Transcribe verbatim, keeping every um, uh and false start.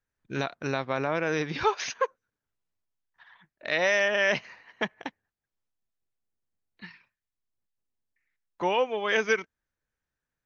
La, la palabra de Dios. Eh, ¿cómo voy a hacer?